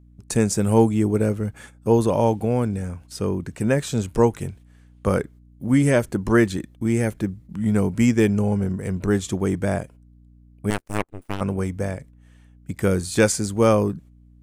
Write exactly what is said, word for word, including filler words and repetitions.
Tense and Hoagie or whatever, those are all gone now. So the connection is broken, but we have to bridge it. We have to, you know, be their norm and, and bridge the way back. We have to help them find a way back, because just as well,